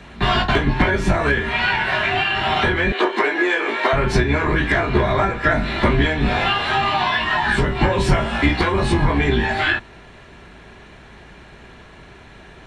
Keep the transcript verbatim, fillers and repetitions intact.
Empresa de evento premier para el señor Ricardo Abarca, también su esposa y toda su familia.